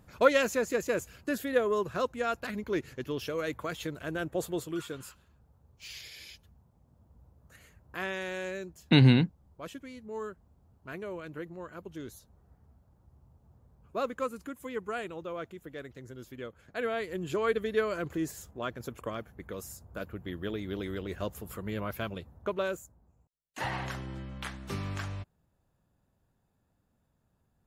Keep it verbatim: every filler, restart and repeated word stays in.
Oh yes, yes, yes, yes. This video will help you out technically. It will show a question and then possible solutions. Shh. And mm-hmm. why should we eat more mango and drink more apple juice? Well, because it's good for your brain, although I keep forgetting things in this video. Anyway, enjoy the video and please like and subscribe because that would be really, really, really helpful for me and my family. God bless.